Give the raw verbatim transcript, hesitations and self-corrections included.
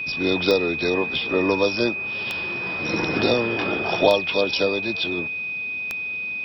მიგვგზავნით ევროპის მრევლობაზე და ხვალ თვალ ჩავედით